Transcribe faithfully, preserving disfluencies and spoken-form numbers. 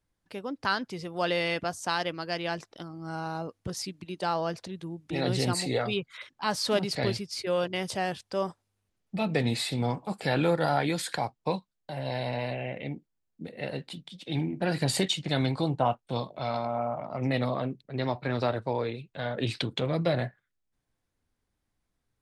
Anche con tanti, se vuole passare magari alt uhm, possibilità o altri dubbi, In noi siamo agenzia. qui a sua Ok, disposizione, certo. va benissimo. Ok, allora io scappo. eh, e- eh, ci- ci- in pratica, se ci tiriamo in contatto, eh, almeno an- andiamo a prenotare poi, eh, il tutto, va bene?